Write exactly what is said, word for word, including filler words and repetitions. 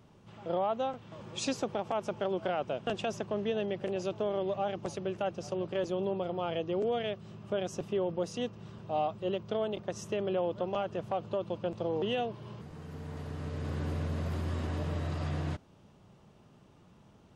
Radar și suprafața prelucrată. Aceasta combină mecanizatorul, are posibilitatea să lucreze un număr mare de ore, fără să fie obosit. Electronica, sistemele automate fac totul pentru el.